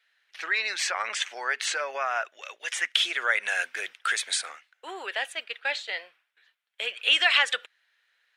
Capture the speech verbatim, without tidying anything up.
Three new songs for it, so uh, what's the key to writing a good Christmas song? Ooh, that's a good question. It either has to